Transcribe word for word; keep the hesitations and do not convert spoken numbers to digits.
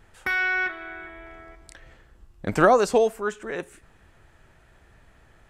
And throughout this whole first riff,